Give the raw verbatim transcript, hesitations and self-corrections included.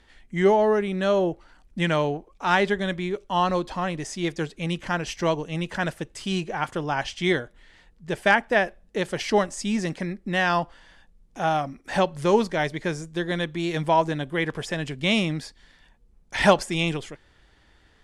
You already know, you know, eyes are going to be on Ohtani to see if there's any kind of struggle, any kind of fatigue after last year. The fact that if a short season can now um, help those guys because they're going to be involved in a greater percentage of games helps the Angels. For